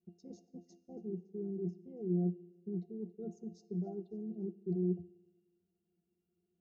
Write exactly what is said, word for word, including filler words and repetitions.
Artistic studies during this period include visits to Belgium and Italy.